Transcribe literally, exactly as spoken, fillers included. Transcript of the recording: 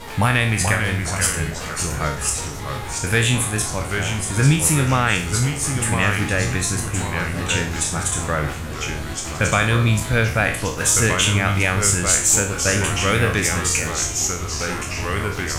My name is Gavin Weston, your host. The vision for this podcast is a meeting of minds between everyday business people and the journey to master growth. They're by no means perfect, but they're searching out the answers so that they can grow their business.